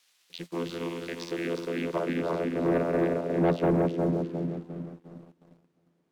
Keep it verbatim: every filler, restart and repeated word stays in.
Exterior,